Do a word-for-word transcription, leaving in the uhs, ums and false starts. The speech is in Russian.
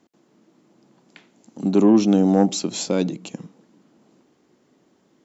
дружные мопсы в садике